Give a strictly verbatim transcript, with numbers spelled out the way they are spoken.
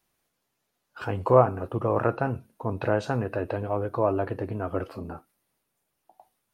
Jainkoa natura horretan kontraesan eta etengabeko aldaketekin agertzen da.